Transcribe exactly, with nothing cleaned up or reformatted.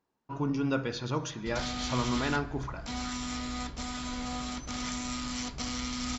Al conjunt de peces auxiliars se l'anomena encofrat.